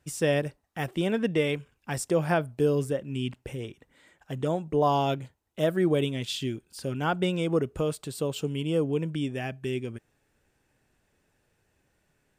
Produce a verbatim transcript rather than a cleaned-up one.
He said, at the end of the day, I still have bills that need paid. I don't blog every wedding I shoot, so not being able to post to social media wouldn't be that big of a